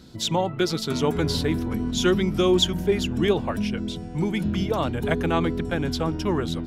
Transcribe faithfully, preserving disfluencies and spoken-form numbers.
Small businesses open safely, serving those who face real hardships, moving beyond an economic dependence on tourism.